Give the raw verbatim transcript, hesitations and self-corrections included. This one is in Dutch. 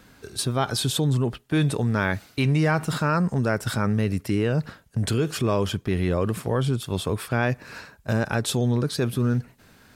Ze, wa- ze stonden op het punt om naar India te gaan, om daar te gaan mediteren. Een drugsloze periode voor ze. Het was ook vrij uh, uitzonderlijk. Ze hebben toen een